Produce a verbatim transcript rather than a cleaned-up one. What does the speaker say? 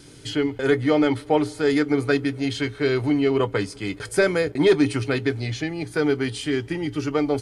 regionem w Polsce, jednym z najbiedniejszych w Unii Europejskiej. Chcemy nie być już najbiedniejszymi, chcemy być tymi, którzy będą